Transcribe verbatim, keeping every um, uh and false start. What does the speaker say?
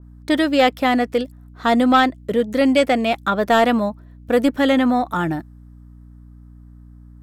മറ്റൊരു വ്യാഖ്യാനത്തിൽ ഹനുമാൻ രുദ്രന്റെ തന്നെ അവതാരമോ പ്രതിഫലനമോ ആണ്.